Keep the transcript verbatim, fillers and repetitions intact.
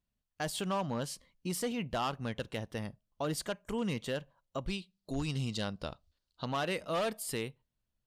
Astronomers इसे ही dark matter कहते हैं और इसका ट्रू नेचर अभी कोई नहीं जानता। हमारे अर्थ से